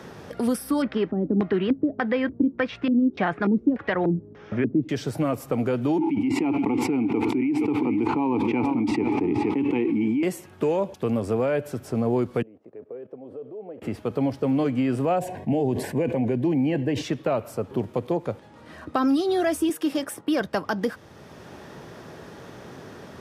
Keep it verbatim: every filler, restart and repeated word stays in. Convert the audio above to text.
Высокие, поэтому туристы отдают предпочтение частному сектору. В две тысячи шестнадцатом году пятьдесят процентов туристов отдыхало в частном секторе. Это и есть то, что называется ценовой политикой. Поэтому задумайтесь, потому что многие из вас могут в этом году не досчитаться турпотока. По мнению российских экспертов, отдых